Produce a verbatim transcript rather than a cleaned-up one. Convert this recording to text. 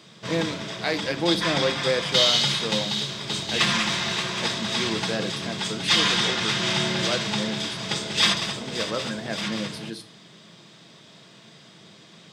And I, I've always kind of liked Bradshaw, so I can, I can deal with that attempt. But this was like over eleven minutes. Only eleven and a half minutes. It just